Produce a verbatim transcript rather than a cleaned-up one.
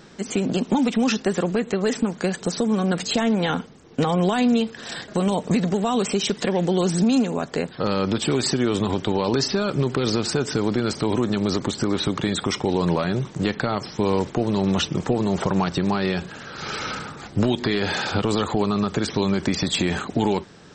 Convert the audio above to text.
Мабуть, можете зробити висновки стосовно навчання на онлайні, воно відбувалося, щоб треба було змінювати? До цього серйозно готувалися. Ну, перш за все, це одинадцятого грудня ми запустили всеукраїнську школу онлайн, яка в повному, повному форматі має бути розрахована на три з половиною тисячі уроків.